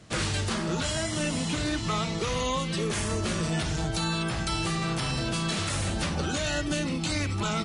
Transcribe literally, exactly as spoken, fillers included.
Let them keep on going to the end. Let them keep on